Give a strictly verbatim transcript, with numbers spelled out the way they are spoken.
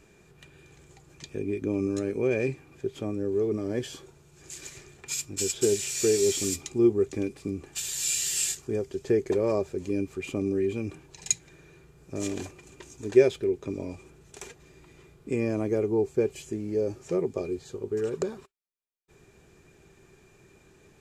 Gotta get going the right way. Fits on there real nice. Like I said, spray it with some lubricant, and if we have to take it off again for some reason, um, the gasket will come off. And I gotta go fetch the uh, throttle body, so I'll be right back.